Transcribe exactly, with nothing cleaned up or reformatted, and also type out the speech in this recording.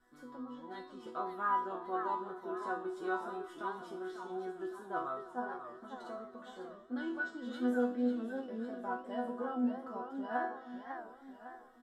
Co to może być? Jakiś owadopodobny, który chciał być josem i pszczołą się właśnie nie zdecydował. Tak, może chciał być pokrzywy. No i właśnie żeśmy zrobili herbatę w ogromnym kotle.